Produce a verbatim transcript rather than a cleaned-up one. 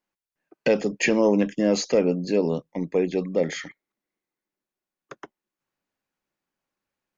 Этот чиновник не оставит дела, он пойдет дальше.